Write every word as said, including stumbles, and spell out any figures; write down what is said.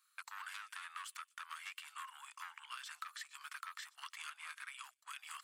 Ja kun helteen nostattama hiki norui oululaisen kaksikymmentäkaksivuotiaan jääkärijoukkueen johtajan